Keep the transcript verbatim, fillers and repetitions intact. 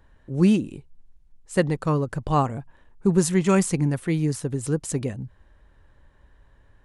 "We," said Nicola Caparra, who was rejoicing in the free use of his lips again.